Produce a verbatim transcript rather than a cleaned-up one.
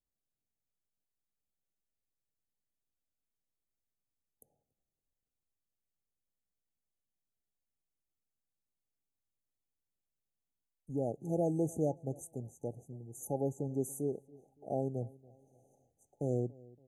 Ya herhalde şey yapmak istemişler şimdi. Savaş öncesi aynen. Ee,